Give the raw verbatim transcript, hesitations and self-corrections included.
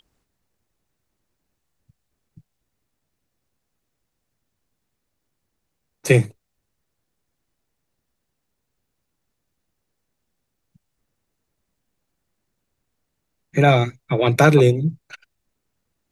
Sí, era aguantarle, ¿no?